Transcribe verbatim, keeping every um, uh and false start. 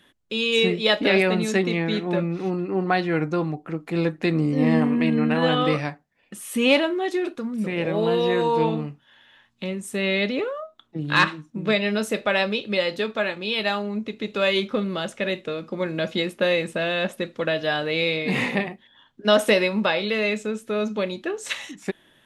Y, y Sí, y atrás había un tenía un señor, tipito. un, un, un mayordomo, creo que lo tenía en una No, bandeja. ¿sí era un mayordomo? Sí, era un No, mayordomo. ¿en serio? Ah, Sí, sí. bueno, no sé, para mí, mira, yo para mí era un tipito ahí con máscara y todo, como en una fiesta de esas de por allá de, no sé, de un baile de esos todos bonitos.